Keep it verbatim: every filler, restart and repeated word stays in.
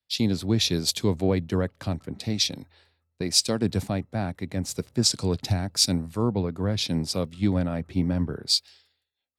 Sheena's wishes to avoid direct confrontation, they started to fight back against the physical attacks and verbal aggressions of U N I P members.